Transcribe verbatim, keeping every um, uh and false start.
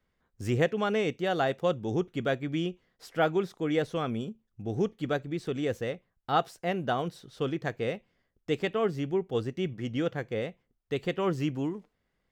যিহেতু মানে এতিয়া লাইফত বহুত কিবা-কিবি ষ্ট্ৰাগুলছ কৰি আছোঁ আমি বহুত কিবা-কিবি চলি আছে আপছ এণ্ড ডাউনছ চলি থাকে তেখেতৰ যিবোৰ পজিটিভ ভিডিঅ' থাকে তেখেতৰ যিবোৰ